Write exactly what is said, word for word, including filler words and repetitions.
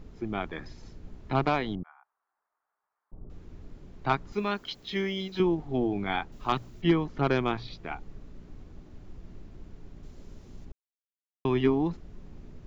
妻です。ただいま、竜巻注意情報が発表されました。の様子